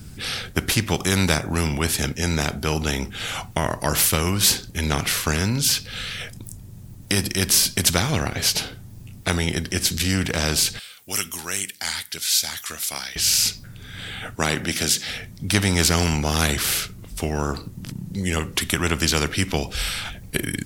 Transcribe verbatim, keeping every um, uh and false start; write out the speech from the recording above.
The people in that room with him, in that building, are, are foes and not friends. It, it's it's valorized. I mean, it, it's viewed as what a great act of sacrifice, right? Because giving his own life for, you know, to get rid of these other people,